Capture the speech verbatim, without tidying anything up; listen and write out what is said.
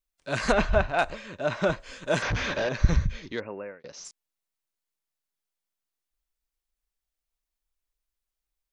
You're hilarious.